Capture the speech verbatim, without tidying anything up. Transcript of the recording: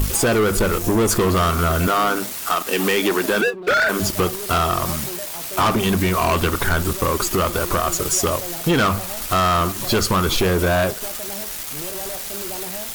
et cetera, et cetera. The list goes on and on and on. Um, it may get redundant at times, but um, I'll be interviewing all different kinds of folks throughout that process. So, you know, um, just want to share that.